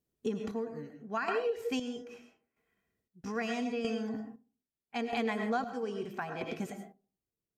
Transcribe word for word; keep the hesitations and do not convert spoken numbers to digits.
important. Why do you think branding, and, and I love the way you defined it, because